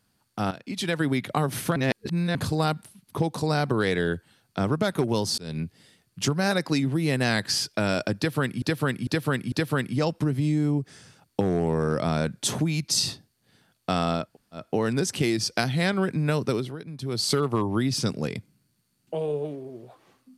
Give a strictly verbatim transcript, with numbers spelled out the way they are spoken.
Uh, each and every week, our friend and collab- co-collaborator, uh, Rebecca Wilson, dramatically reenacts uh, a different, different, different, different Yelp review or uh, tweet, uh, or in this case, a handwritten note that was written to a server recently. Oh.